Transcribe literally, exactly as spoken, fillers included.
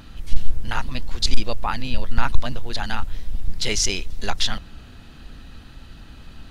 नाक में खुजली व पानी और नाक बंद हो जाना जैसे लक्षण।